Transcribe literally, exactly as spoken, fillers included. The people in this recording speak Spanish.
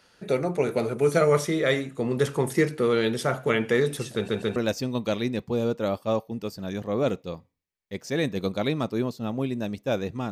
¿no? Porque cuando se produce algo así hay como un desconcierto en esas cuarenta y ocho, setenta y tres. Relación con Carlín después de haber trabajado juntos en Adiós Roberto. Excelente, con Carlín tuvimos una muy linda amistad, es más.